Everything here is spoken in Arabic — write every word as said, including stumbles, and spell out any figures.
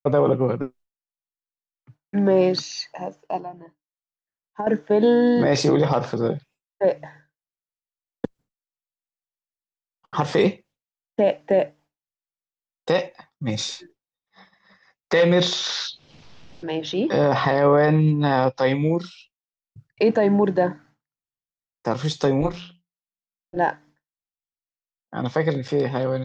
ده ولا جوه ده؟ مش هسأل أنا. حرف ال ماشي، قولي حرف طيب. تاء. حرف ايه؟ تاء تاء. تاء، ماشي. تامر. ماشي. آه حيوان آه تيمور. ايه تيمور ده؟ تعرفيش تيمور؟ لا. انا فاكر ان في حيوان